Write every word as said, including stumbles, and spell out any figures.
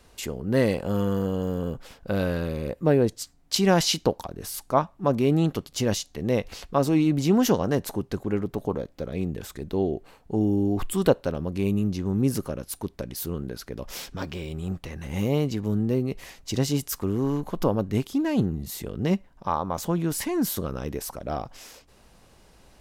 しょうね。うーん、えー、まあいわゆるチラシとかですか。まあ芸人にとってチラシってね、まあそういう事務所がね、作ってくれるところやったらいいんですけど、普通だったらまあ芸人自分自ら作ったりするんですけど、まあ芸人ってね、自分でチラシ作ることはまあできないんですよね。あまあそういうセンスがないですから、